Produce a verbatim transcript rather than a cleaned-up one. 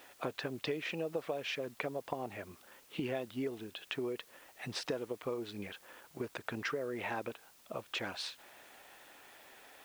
A temptation of the flesh had come upon him. He had yielded to it instead of opposing it with the contrary habit of chess.